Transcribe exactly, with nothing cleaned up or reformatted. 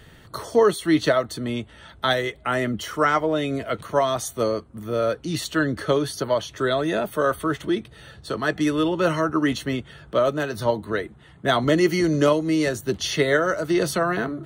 of course, reach out to me. I, I am traveling across the, the eastern coast of Australia for our first week, so it might be a little bit hard to reach me, but other than that, it's all great. Now, many of you know me as the chair of E S R M.